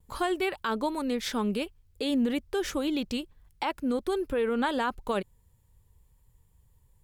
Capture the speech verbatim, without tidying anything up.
মুঘলদের আগমনের সঙ্গে এই নৃত্যশৈলীটি এক নতুন প্রেরণা লাভ করে।